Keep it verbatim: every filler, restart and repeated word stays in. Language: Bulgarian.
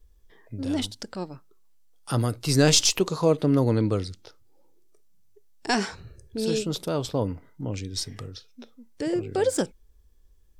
Да. Нещо такова. Ама ти знаеш, че тук хората много не бързат. А, ми... Всъщност това е условно. Може и да се бързат. Бе, бързат.